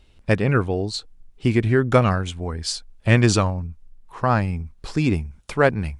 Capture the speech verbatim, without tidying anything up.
At intervals, he could hear Gunnar's voice, and his own, crying, pleading, threatening.